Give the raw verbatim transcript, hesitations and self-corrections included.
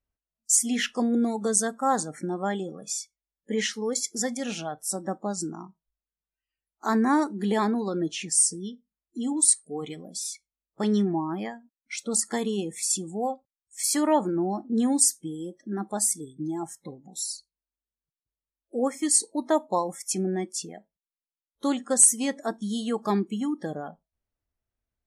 Слишком много заказов навалилось, пришлось задержаться допоздна. Она глянула на часы и ускорилась, понимая, что, скорее всего, все равно не успеет на последний автобус. Офис утопал в темноте. Только свет от ее компьютера